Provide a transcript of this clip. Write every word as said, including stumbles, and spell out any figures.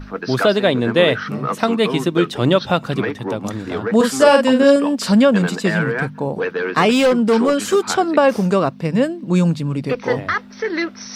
모사드가 있는데 상대 기습을 전혀 파악하지 못했다고 합니다. 모사드는 전혀 눈치채지 못했고 아이언돔은 수천 발 공격 앞에는 무용지물이 됐고